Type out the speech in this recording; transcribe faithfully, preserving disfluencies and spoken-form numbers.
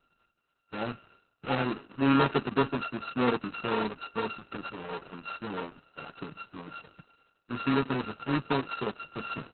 Okay? And we look at the difference between controlled explosive control and slow active explosive. We see that there's a three point six percent